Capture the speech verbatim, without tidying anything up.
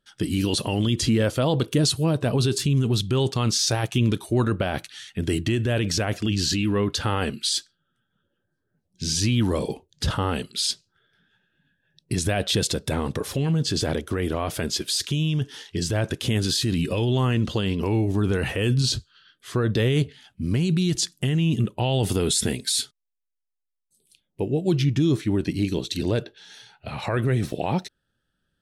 the Eagles' only T F L. But guess what? That was a team that was built on sacking the quarterback, and they did that exactly zero times. Zero times. Is that just a down performance? Is that a great offensive scheme? Is that the Kansas City O-line playing over their heads for a day? Maybe it's any and all of those things. But what would you do if you were the Eagles? Do you let uh, Hargrave walk?